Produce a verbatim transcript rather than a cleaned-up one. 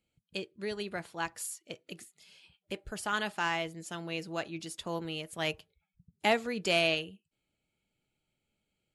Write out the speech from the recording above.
it really reflects, it, it personifies in some ways what you just told me. It's like every day